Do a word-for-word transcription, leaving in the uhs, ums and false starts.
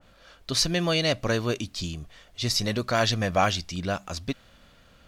To se mimo jiné projevuje i tím, že si nedokážeme vážit jídla a zbyt